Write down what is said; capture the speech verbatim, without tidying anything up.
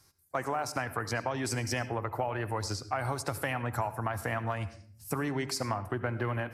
Like last night, for example, I'll use an example of a quality of voices. I host a family call for my family three weeks a month. We've been doing it